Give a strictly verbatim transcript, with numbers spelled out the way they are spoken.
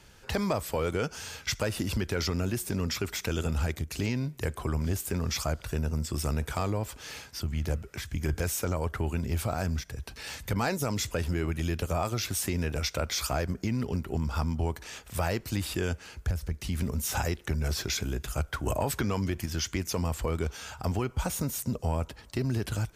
September-Folge spreche ich mit der Journalistin und Schriftstellerin Heike Kleen, der Kolumnistin und Schreibtrainerin Susanne Karloff sowie der Spiegel-Bestseller-Autorin Eva Almstedt. Gemeinsam sprechen wir über die literarische Szene der Stadt, schreiben in und um Hamburg weibliche Perspektiven und zeitgenössische Literatur. Aufgenommen wird diese Spätsommerfolge am wohl passendsten Ort, dem Literatur.